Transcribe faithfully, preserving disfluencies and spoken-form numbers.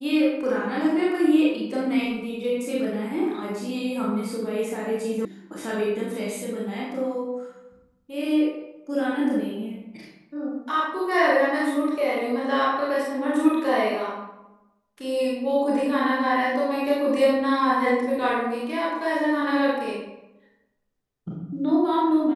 ये पुराना लग रहा है पर ये एकदम नए इंग्रीडिएंट से बना है। आज ही हमने सुबह ही सारी चीज़ें सब एकदम फ्रेश से बना है, तो ये पुराना तो नहीं है। हुँ, आपको क्या लग रहा है मैं झूठ कह रही हूँ? मतलब आपका कस्टमर झूठ कहेगा कि वो खुद ही खाना खा रहा है, तो मैं क्या खुद ही अपना हेल्थ बिगाड़ूँगी क्या आपका ऐसा खाना खा के? No ma'am, no ma'am.